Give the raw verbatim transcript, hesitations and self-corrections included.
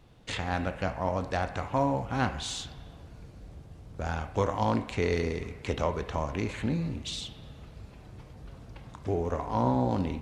خلق عادتها هست و قرآن که کتاب تاریخ نیست، قرآنی